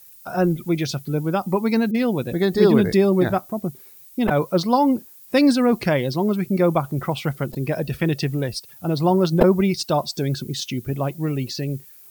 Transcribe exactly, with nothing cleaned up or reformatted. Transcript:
And we just have to live with that. But we're going to deal with it. We're going to deal we're with, gonna deal with yeah. that problem. You know, as long things are okay, as long as we can go back and cross-reference and get a definitive list, and as long as nobody starts doing something stupid like releasing